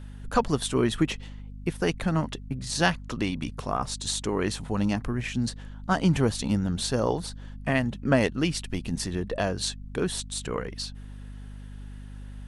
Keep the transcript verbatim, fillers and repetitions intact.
a couple of stories which, if they cannot exactly be classed as stories of warning apparitions, are interesting in themselves, and may at least be considered as ghost stories.